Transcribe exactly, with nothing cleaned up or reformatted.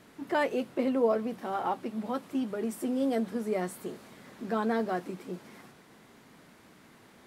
का एक पहलू और भी था, आप एक बहुत ही बड़ी सिंगिंग एंथुसियास्ट थी, गाना गाती थी।